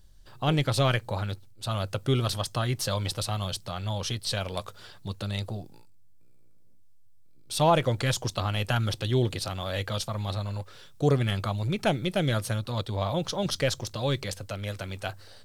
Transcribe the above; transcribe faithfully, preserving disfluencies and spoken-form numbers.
Annika Saarikkohan nyt sanoi, että Pylväs vastaa itse omista sanoistaan, no shit Sherlock, mutta niin kuin Saarikon keskustahan ei tämmöistä julki sano, eikä olisi varmaan sanonut Kurvinenkaan, mutta mitä, mitä mieltä sä nyt oot, Juha? Onko keskusta oikeasti tätä mieltä, mitä